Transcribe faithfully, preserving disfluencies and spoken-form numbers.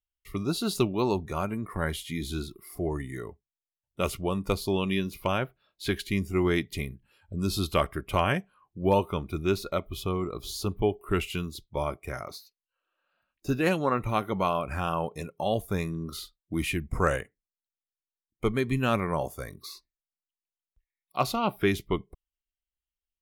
For this is the will of God in Christ Jesus for you. That's First Thessalonians five, sixteen through eighteen. And this is Doctor Ty. Welcome to this episode of Simple Christians Podcast. Today I want to talk about how in all things we should pray, but maybe not in all things. I saw a Facebook